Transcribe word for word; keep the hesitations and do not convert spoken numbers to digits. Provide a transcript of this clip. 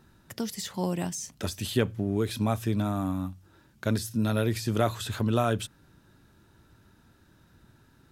Εκτός της χώρας. Τα στοιχεία που έχεις μάθει να κάνεις την αναρρίχηση βράχου σε χαμηλά ύψος.